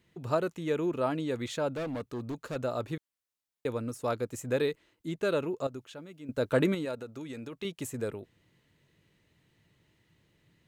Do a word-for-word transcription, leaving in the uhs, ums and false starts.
ಭಾರತೀಯರು ರಾಣಿಯ ವಿಷಾದ ಮತ್ತು ದುಃಖದ ಅಭಿವ್ಯಕ್ತಿಯನ್ನು ಸ್ವಾಗತಿಸಿದರೆ, ಇತರರು ಅದು ಕ್ಷಮೆಗಿಂತ ಕಡಿಮೆಯಾದದ್ದು ಎಂದು ಟೀಕಿಸಿದರು.